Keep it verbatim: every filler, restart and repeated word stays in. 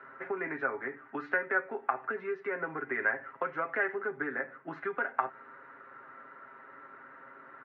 iPhone लेने जाओगे उस टाइम पे आपको आपका जीएसटीआई नंबर देना है और जो आपके आईफोन का बिल है उसके ऊपर आप